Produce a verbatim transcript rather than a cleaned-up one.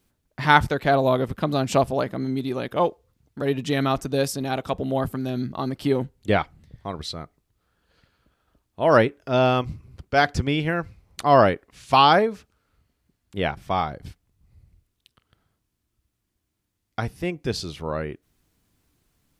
half their catalog. If it comes on shuffle, like I'm immediately like, oh, ready to jam out to this and add a couple more from them on the queue. Yeah, one hundred percent. All right, um, back to me here. All right, five. Yeah, five. I think this is right.